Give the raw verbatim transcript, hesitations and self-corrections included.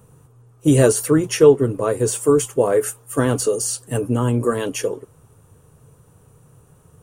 He has three children by his first wife, Frances, and nine grandchildren.